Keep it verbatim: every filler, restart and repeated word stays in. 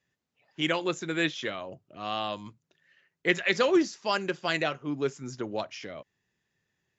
he don't listen to this show. Um, it's it's always fun to find out who listens to what show.